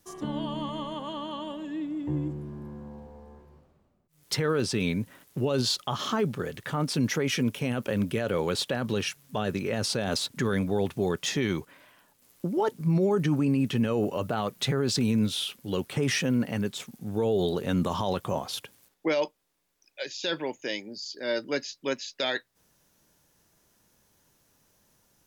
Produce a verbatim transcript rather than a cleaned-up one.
Terezin was a hybrid concentration camp and ghetto established by the S S during World War Two. What more do we need to know about Terezin's location and its role in the Holocaust? Well, uh, several things. Uh, let's let's start